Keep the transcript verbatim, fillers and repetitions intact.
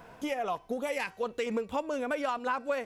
เกียร์หรอกกูแค่อยากกวนตีนมึงเพราะมึงไม่ยอมรับเว้ย